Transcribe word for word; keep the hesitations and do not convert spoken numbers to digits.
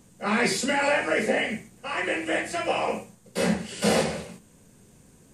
I smell everything! I'm invincible!